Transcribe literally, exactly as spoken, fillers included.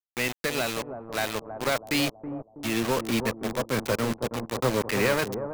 la, lo, la locura así, y digo, y me pongo a pensar un poco en cosas, porque quería ver